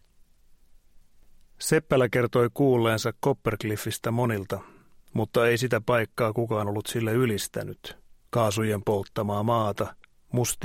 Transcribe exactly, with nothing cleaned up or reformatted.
Seppälä kertoi kuulleensa Coppercliffistä monilta, mutta ei sitä paikkaa kukaan ollut sille ylistänyt. Kaasujen polttamaa maata, mustia